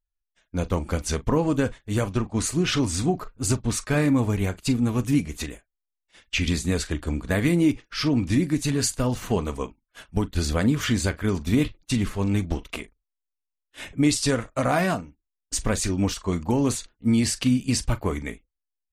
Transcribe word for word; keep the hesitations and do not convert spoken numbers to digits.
На том конце провода я вдруг услышал звук запускаемого реактивного двигателя. Через несколько мгновений шум двигателя стал фоновым, будто звонивший закрыл дверь телефонной будки. «Мистер Райан?» — спросил мужской голос, низкий и спокойный.